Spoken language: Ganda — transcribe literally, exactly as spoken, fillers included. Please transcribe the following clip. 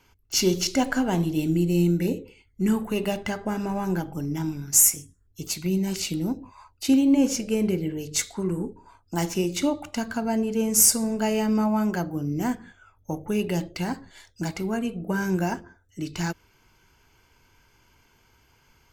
kye kitakabanira emirembe n'okwegatta kw'amawanga gonna mu nsi. Ekibiina kino kirina ekigendererwa ekikulu nga kye ky'okutakabanira ensonga y'amawanga gonna okwegatta nga tewali ggwanga lita